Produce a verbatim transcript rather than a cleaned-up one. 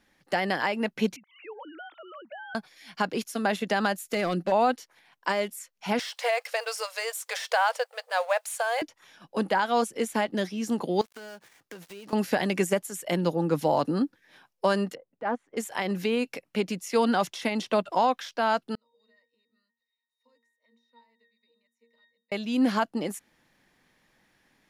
deine eigene Petition. Habe ich zum Beispiel damals Stay on Board als Hashtag, wenn du so willst, gestartet mit einer Website. Und daraus ist halt eine riesengroße Bewegung für eine Gesetzesänderung geworden. Und das ist ein Weg, Petitionen auf change Punkt org starten. Berlin hatten ins